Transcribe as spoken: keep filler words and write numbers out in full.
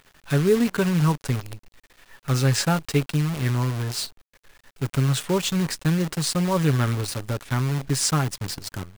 I really couldn't help thinking, as I sat taking in all this, that the misfortune extended to some other members of that family besides Missus Gunn.